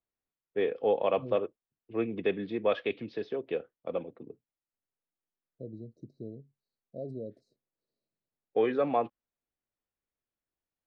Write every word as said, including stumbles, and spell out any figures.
Ve o Evet. Arapların gidebileceği başka kimsesi yok ya adamakıllı. Tabii canım Türkiye'de az vardır. O yüzden